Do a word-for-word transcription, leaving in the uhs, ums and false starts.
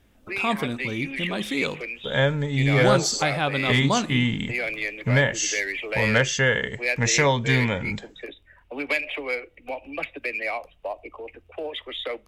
confidently in my field. Once I have enough money. Mish, or Michelle, Michelle Dumond. We went through a, what must have been the art spot because the course was so